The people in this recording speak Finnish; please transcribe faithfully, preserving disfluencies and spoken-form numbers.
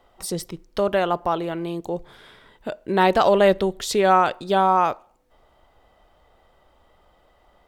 todella paljon niin kuin näitä oletuksia ja